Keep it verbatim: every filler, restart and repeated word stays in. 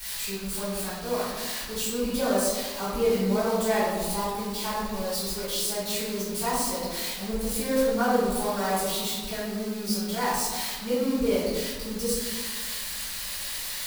True before the front door, which Ruby Gillis, albeit in mortal dread of the fattening caterpillars with which said tree was infested, and with the fear of her mother before her eyes if she should carry Ruby's undress, nimbly bid, through dis-